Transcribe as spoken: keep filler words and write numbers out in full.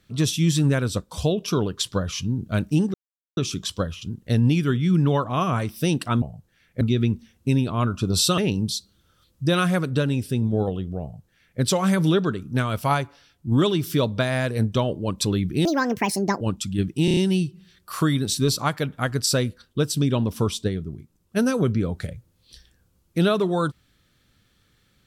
just using that as a cultural expression, an English expression, and neither you nor I think I'm wrong and giving any honor to the Son, then I haven't done anything morally wrong. And so I have liberty. Now, if I really feel bad and don't want to leave any wrong impression, don't want to give any credence to this, I could I could say, let's meet on the first day of the week. And that would be okay. In other words,